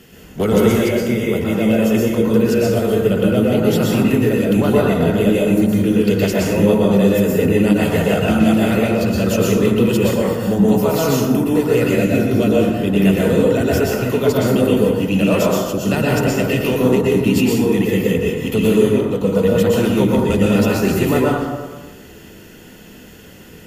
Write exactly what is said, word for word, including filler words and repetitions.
Buenos días, aquí Mañana cinco con tres grados de temperatura, menos así de habitual en la media del futuro de Castelló, va a haber el de la Gallada, la Garra, San Sosebeto, Sport, Momofas, Suturo, de realidad virtual, Benicador, la Lásico Gastronómico, Divinosos, Sublaras, Tazateco, de Turismo Inteligente. Y todo ello lo contaremos aquí con compañeras de este tema.